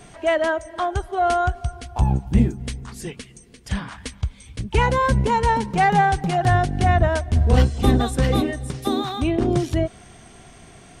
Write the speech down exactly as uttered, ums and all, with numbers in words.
Get up on the floor. All music time. Get up, get up, get up, get up, get up. What can I say? It's music.